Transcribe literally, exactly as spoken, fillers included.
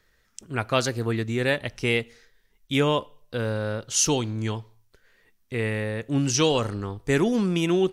una cosa che voglio dire è che io eh, sogno eh, un giorno per un minuto